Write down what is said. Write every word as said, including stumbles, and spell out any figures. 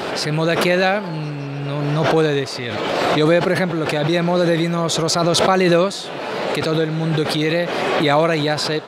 Si moda queda, no, no puedo decir. Yo veo, por ejemplo, que había moda de vinos rosados pálidos, que todo el mundo quiere, y ahora ya se